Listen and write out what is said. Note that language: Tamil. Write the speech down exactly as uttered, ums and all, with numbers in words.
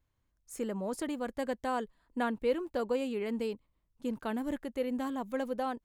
சில மோசடி வர்த்தகத்தால் நான் பெரும் தொகையை இழந்தேன். என் கணவருக்குத் தெரிந்தால் அவ்வளவுதான்.